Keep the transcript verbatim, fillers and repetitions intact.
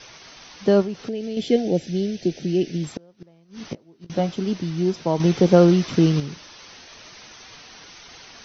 The reclamation was meant to create reserve land that would eventually be used for military training.